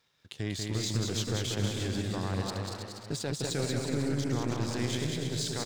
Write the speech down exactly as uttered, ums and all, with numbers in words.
Case listener discretion is advised. This episode includes dramatization and discussion.